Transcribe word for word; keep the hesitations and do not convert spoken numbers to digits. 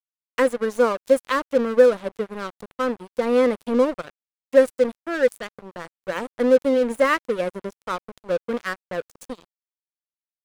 As a result, just after Marilla had driven off to Fundy, Diana came over, dressed in her second-best dress and looking exactly as it is proper to look when asked out to tea.